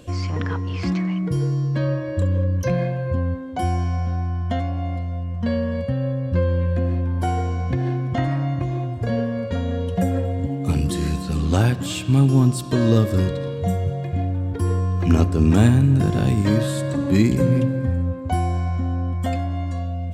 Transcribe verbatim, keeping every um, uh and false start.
He soon got used to it. Undo the latch, my once beloved. I'm not the man that I used to be.